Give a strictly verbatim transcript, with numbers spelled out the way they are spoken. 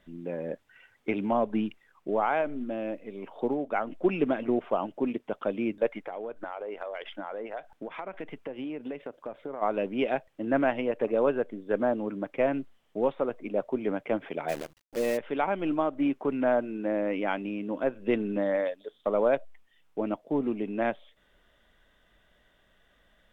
الماضي وعام الخروج عن كل مألوف وعن كل التقاليد التي تعودنا عليها وعشنا عليها. وحركة التغيير ليست قاصرة على بيئة، إنما هي تجاوزت الزمان والمكان ووصلت إلى كل مكان في العالم. في العام الماضي كنا يعني نؤذن للصلوات ونقول للناس